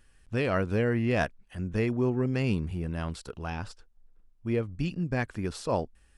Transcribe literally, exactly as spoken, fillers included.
"They are there yet, and they will remain," he announced at last. "We have beaten back the assault,